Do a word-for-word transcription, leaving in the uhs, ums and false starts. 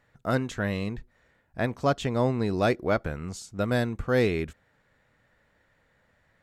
Untrained, and clutching only light weapons, the men prayed.